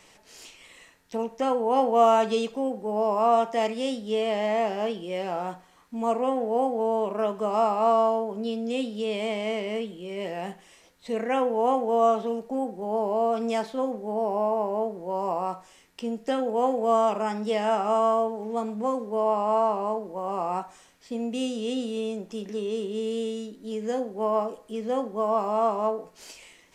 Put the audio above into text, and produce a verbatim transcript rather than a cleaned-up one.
Толта ова ейку готар ее моро рогау нине ее сыра ова зулку го нясо ова кинта ова раньяу ламбо ова симби интили идо ва идо ва